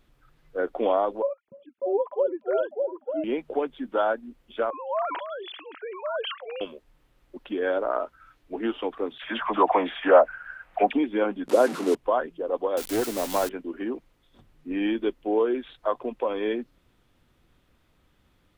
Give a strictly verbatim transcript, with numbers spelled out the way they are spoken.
é, com água de boa qualidade e em quantidade já como o que era o Rio São Francisco, quando eu conhecia com quinze anos de idade com meu pai, que era boiadeiro na margem do rio, e depois acompanhei